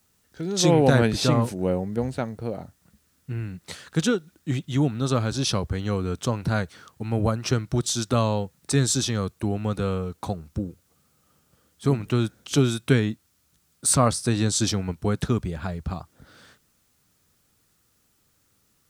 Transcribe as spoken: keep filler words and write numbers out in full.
可是说我们很幸福哎、欸，我们不用上课啊。嗯，可就以以我们那时候还是小朋友的状态，我们完全不知道这件事情有多么的恐怖，所以我们就是就是对 SARS 这件事情，我们不会特别害怕。